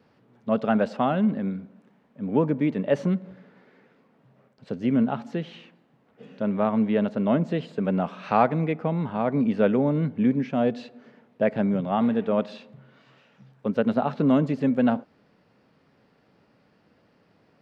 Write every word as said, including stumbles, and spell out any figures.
Nordrhein-Westfalen, im, im Ruhrgebiet, in Essen, neunzehnhundertsiebenundachtzig. Dann waren wir neunzehnhundertneunzig, sind wir nach Hagen gekommen, Hagen, Iserlohn, Lüdenscheid, Bergheim, Mühr und Rahmende dort. Und seit neunzehnhundertachtundneunzig sind wir nach